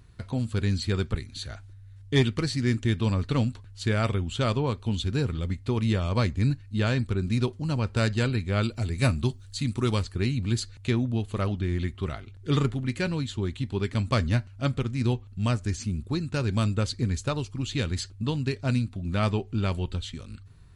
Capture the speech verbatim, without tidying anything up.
conferencia de prensa. El presidente Donald Trump se ha rehusado a conceder la victoria a Biden y ha emprendido una batalla legal alegando, sin pruebas creíbles, que hubo fraude electoral. El republicano y su equipo de campaña han perdido más de cincuenta demandas en estados cruciales donde han impugnado la votación.